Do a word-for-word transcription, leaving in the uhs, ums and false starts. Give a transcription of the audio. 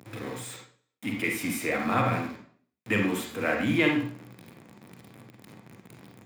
otros, y que si se amaban, demostrarían